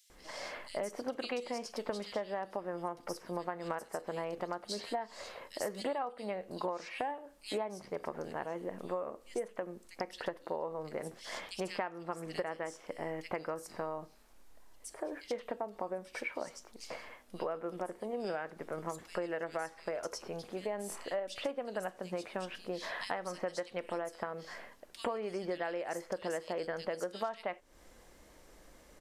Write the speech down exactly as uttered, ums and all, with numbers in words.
Co do drugiej części, to myślę, że powiem Wam w podsumowaniu marca, to na jej temat myślę. Zbiera opinie gorsze. Ja nic nie powiem na razie, bo jestem tak przed połową, więc nie chciałabym Wam zdradzać tego, co, co już jeszcze Wam powiem w przyszłości. Byłabym bardzo niemiła, gdybym Wam spoilerowała swoje odcinki, więc przejdziemy do następnej książki, a ja Wam serdecznie polecam. Powoli idzie dalej Arystotelesa i Dantego, zwłaszcza jak